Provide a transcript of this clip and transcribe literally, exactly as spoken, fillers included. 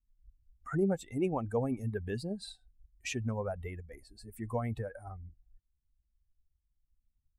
pretty much anyone going into business should know about databases. If you're going to um,